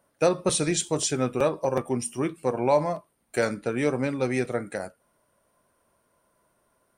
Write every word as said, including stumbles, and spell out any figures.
Tal passadís pot ser natural o reconstruït per l'home que anteriorment l'havia trencat.